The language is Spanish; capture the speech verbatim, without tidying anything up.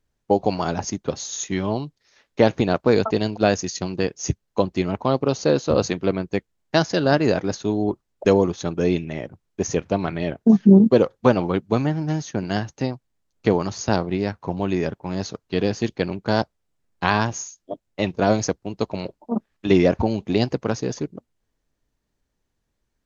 poco más la situación, que al final pues ellos tienen la decisión de si continuar con el proceso o simplemente cancelar y darle su devolución de dinero, de cierta manera. Ujú. Pero bueno, vos vos me mencionaste que vos no sabrías cómo lidiar con eso. Quiere decir que nunca has entrado en ese punto como lidiar con un cliente, por así decirlo.